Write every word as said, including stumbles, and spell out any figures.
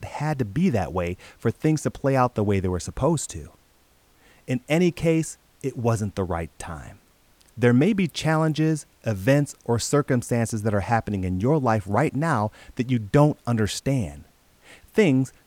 had to be that way for things to play out the way they were supposed to. In any case, it wasn't the right time. There may be challenges, events, or circumstances that are happening in your life right now that you don't understand. Things